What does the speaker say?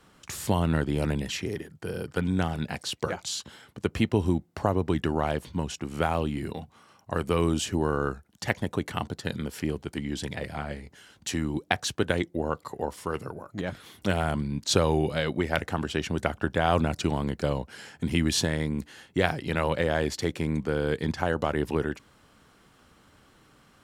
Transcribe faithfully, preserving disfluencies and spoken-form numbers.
fun are the uninitiated, the the non-experts. Yeah. But the people who probably derive most value are those who are technically competent in the field that they're using A I to expedite work or further work. Yeah. Um, so uh, we had a conversation with Doctor Dow not too long ago, and he was saying, yeah, you know, A I is taking the entire body of literature